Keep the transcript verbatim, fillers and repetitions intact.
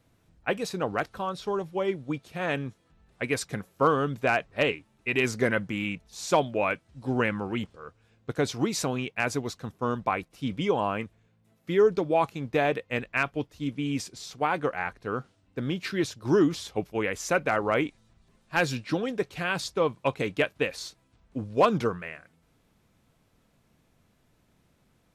I guess in a retcon sort of way, we can, I guess, confirm that, hey, it is going to be somewhat Grim Reaper. Because recently, as it was confirmed by T V Line, Fear the Walking Dead and Apple T V's swagger actor, Demetrius Gruss, hopefully I said that right, has joined the cast of, okay, get this, Wonder Man.